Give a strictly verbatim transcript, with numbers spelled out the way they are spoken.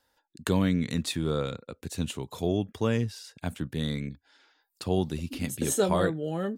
going into a, a potential cold place after being told that he can't be a Somewhere part warm.